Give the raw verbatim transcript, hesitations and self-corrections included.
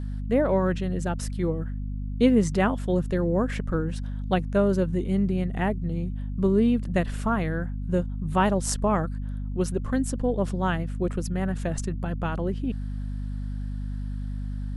Their origin is obscure. It is doubtful if their worshippers, like those of the Indian Agni, believed that fire, the vital spark, was the principle of life which was manifested by bodily heat.